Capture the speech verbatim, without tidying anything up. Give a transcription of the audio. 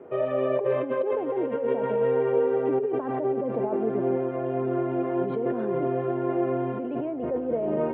किसी बात का सीधा जवाब नहीं देते। विजय कहाँ है? दिल्ली गया, निकल ही रहे हैं।